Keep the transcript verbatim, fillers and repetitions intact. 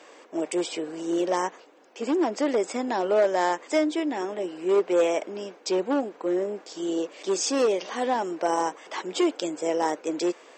我就属于啦皮天俺做了才能落了真就能了预备你这部滚给给些他让吧他们就跟在了点这